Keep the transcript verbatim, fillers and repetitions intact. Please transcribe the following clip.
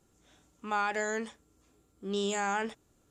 modern, neon,